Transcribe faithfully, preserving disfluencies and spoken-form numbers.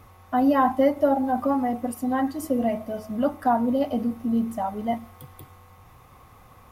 Hayate torna come personaggio segreto, sbloccabile ed utilizzabile.